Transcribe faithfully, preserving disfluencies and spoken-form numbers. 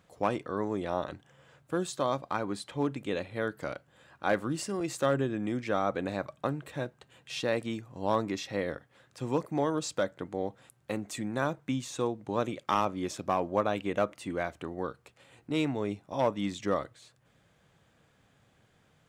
quite early on. First off, I was told to get a haircut. I've recently started a new job and I have unkempt, shaggy, longish hair. To look more respectable and to not be so bloody obvious about what I get up to after work, namely all these drugs.